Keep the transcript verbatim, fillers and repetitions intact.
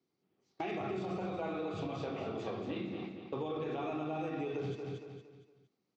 काहीँ भारतीय संस्थाको कारणले गर्दा समस्या भएको छ भने तपाईँहरूले जाँदा नजाँदै